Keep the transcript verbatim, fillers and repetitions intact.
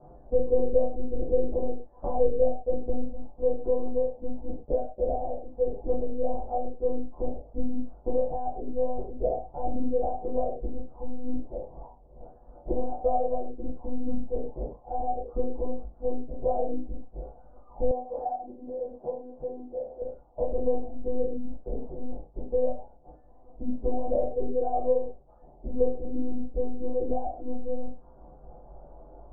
He looked at me and he said, "You are not moving."